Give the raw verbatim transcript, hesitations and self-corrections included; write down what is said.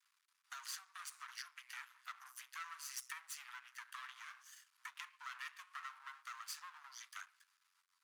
El seu pas per Júpiter aprofità l'assistència gravitatòria d'aquest planeta per augmentar la seva velocitat.